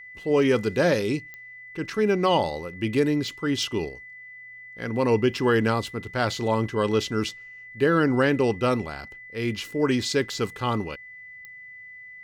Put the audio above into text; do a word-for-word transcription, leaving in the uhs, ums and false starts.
Employee of the Day, Katrina Nall at Beginnings Preschool. And one obituary announcement to pass along to our listeners, Darren Randall Dunlap, age forty-six, of Conway.